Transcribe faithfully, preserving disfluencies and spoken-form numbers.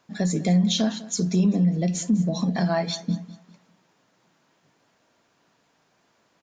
Präsidentschaft zudem in den letzten Wochen erreichten.